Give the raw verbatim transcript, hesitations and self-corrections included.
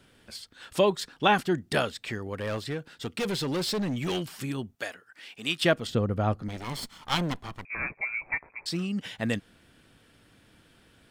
Folks, laughter does cure what ails you, so give us a listen and you'll feel better. In each episode of Alchemy This, I'm the puppet scene, and then